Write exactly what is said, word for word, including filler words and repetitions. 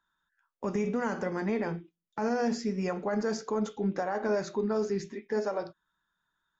O dit d'una altra manera, ha de decidir amb quants escons comptarà cadascun dels districtes electorals.